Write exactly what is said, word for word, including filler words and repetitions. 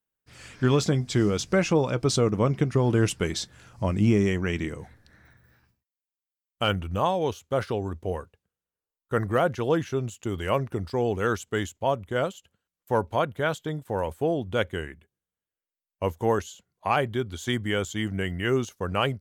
You're listening to a special episode of Uncontrolled Airspace on E A A Radio. And now a special report. Congratulations to the Uncontrolled Airspace podcast for podcasting for a full decade. Of course, I did the C B S Evening News for nineteen